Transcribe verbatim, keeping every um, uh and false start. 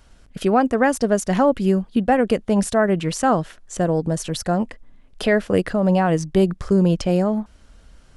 "If you want the rest of us to help you, you'd better get things started yourself," said old Mister Skunk, carefully combing out his big plumey tail.